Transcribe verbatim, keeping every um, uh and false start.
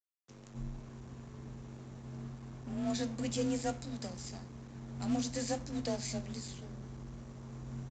Может быть, я не запутался, а может и запутался в лесу.